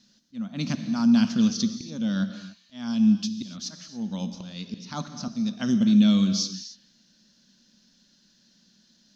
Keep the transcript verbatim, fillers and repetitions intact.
you know, any kind of non-naturalistic theater and, you know, sexual role play. It's how can something that everybody knows